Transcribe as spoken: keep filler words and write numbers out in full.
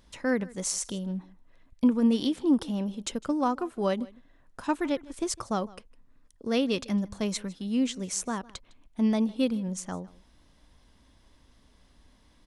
heard of this scheme, and when the evening came he took a log of wood, covered it with his cloak, laid it in the place where he usually slept, and then hid himself.